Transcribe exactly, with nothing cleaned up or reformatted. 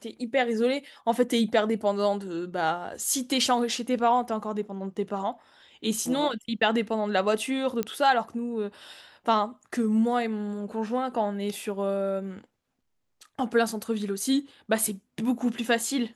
t'es hyper isolé. En fait, t'es hyper dépendant de... Bah, si t'es chez chez tes parents, t'es encore dépendant de tes parents. Et sinon, Mhm. t'es hyper dépendant de la voiture, de tout ça, alors que nous... euh, Enfin, que moi et mon conjoint, quand on est sur... euh, en plein centre-ville aussi, bah c'est beaucoup plus facile